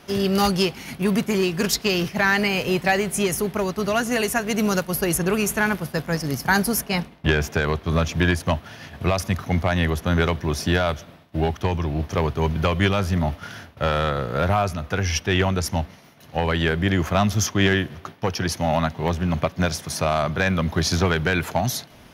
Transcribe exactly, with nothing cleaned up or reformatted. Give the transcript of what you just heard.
I mnogi ljubitelji grčke i hrane i tradicije su upravo tu dolazili, ali sad vidimo da postoji sa drugih strana, postoje proizvodi iz Francuske. Jeste, evo, znači bili smo vlasnik kompanije, gospodin Veropoulos i ja, u oktobru upravo da obilazimo razna tržište i onda smo bili u Francusku i počeli smo onako ozbiljno partnerstvo sa brendom koji se zove Belle France.